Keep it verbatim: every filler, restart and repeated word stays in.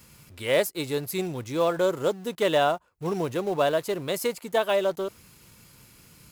Gas एजन्सीन म्हजी order रद्द केल्या म्हूण म्हज्या मोबायलाचेर मॅसेज कित्याक आयला तर?